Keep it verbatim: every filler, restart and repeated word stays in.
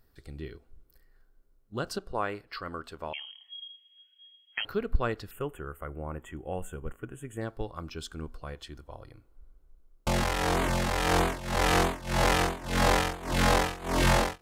it can do. Let's apply tremor to volume. I could apply it to filter if I wanted to also, but for this example, I'm just going to apply it to the volume.